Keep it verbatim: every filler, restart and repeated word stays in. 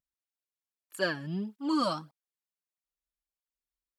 怎么